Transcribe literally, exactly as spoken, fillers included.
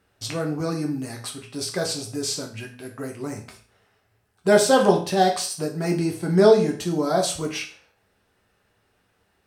Let's learn William next, which discusses this subject at great length. There are several texts that may be familiar to us, which